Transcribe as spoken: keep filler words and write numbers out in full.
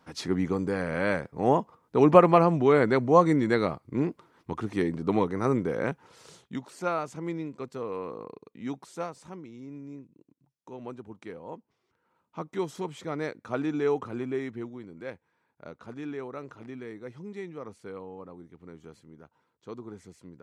아, 지금 이건데, 어? 올바른 말 하면 뭐해? 내가 뭐 하겠니, 내가? 응? 뭐 그렇게 이제 넘어가긴 하는데. 육사삼이 님 거, 저, 육사삼이 님 거 먼저 볼게요. 학교 수업 시간에 갈릴레오 갈릴레이 배우고 있는데, 아, 갈릴레오랑 갈릴레이가 형제인 줄 알았어요. 라고 이렇게 보내주셨습니다. 저도 그랬었습니다.